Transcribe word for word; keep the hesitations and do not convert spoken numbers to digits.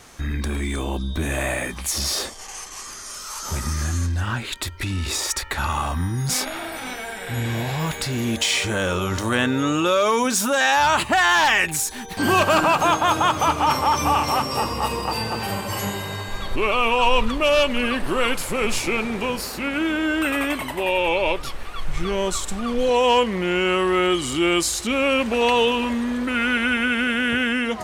to your beds. When the night beast comes, naughty children lose their heads! There are many great fish in the sea, but just one irresistible me.